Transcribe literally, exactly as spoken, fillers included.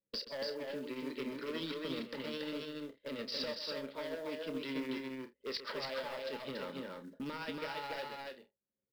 It's all we can do in grief and in pain and in suffering. All we can do is cry out to Him. My God,